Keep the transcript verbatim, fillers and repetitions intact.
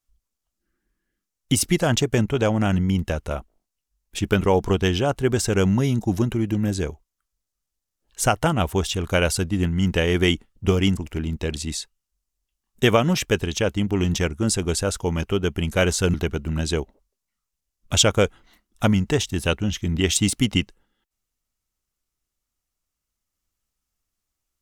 Ispita începe întotdeauna în mintea ta și pentru a o proteja trebuie să rămâi în cuvântul lui Dumnezeu. Satan a fost cel care a sădit în mintea Evei dorind fructul interzis. Eva nu-și petrecea timpul încercând să găsească o metodă prin care să îlte pe Dumnezeu. Așa că amintește-ți atunci când ești ispitit.